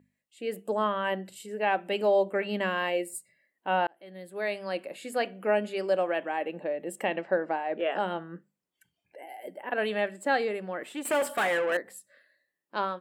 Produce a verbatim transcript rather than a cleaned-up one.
She's blonde. She's got big old green eyes. Uh, and is wearing like, she's like grungy Little Red Riding Hood is kind of her vibe. Yeah. Um, I don't even have to tell you anymore. She sells fireworks. Um,